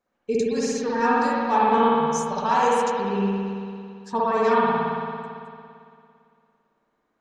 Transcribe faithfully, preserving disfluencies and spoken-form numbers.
It was surrounded by mountains, the highest being Kawayama.